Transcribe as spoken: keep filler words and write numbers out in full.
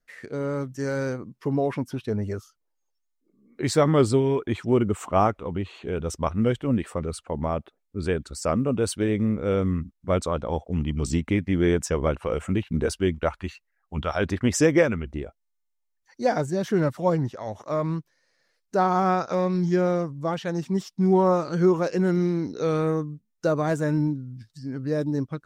äh, der Promotion zuständig ist? Ich sage mal so, ich wurde gefragt, ob ich äh, das machen möchte und ich fand das Format sehr interessant und deswegen, ähm, weil es halt auch um die Musik geht, die wir jetzt ja bald veröffentlichen, deswegen dachte ich, unterhalte ich mich sehr gerne mit dir. Ja, sehr schön, da freue ich mich auch. Ähm, da ähm, hier wahrscheinlich nicht nur HörerInnen äh, dabei sein werden, den Pod-